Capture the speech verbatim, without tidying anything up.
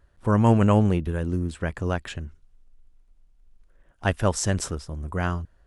For a moment only did I lose recollection. I fell senseless on the ground.